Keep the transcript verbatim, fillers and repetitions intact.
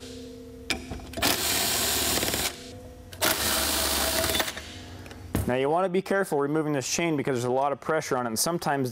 Now you want to be careful removing this chain because there's a lot of pressure on it, and sometimes